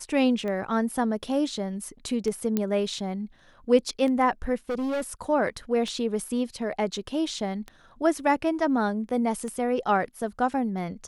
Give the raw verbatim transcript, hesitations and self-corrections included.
stranger on some occasions to dissimulation, which in that perfidious court where she received her education was reckoned among the necessary arts of government.